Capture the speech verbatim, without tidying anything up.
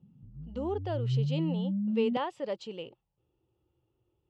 धूर्त ऋषीजींनी वेदास रचिले.